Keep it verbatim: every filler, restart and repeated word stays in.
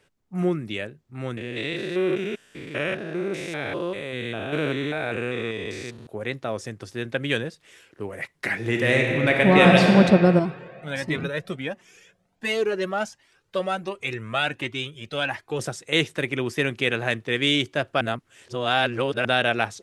mundial, mundial cuarenta, doscientos setenta millones, luego una escaleta de una cantidad, wow, es mucha plata. Una cantidad sí. de plata estúpida, pero además tomando el marketing y todas las cosas extra que le pusieron, que eran las entrevistas para dar a las